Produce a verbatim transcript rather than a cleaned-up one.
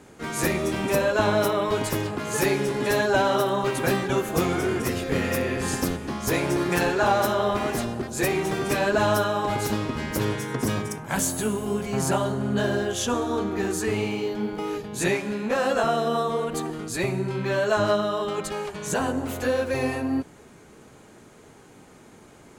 Singe laut, singe laut, wenn du fröhlich bist. Singe laut, singe laut. Hast du die Sonne schon gesehen? Singe laut, singe laut, sanfte Wind.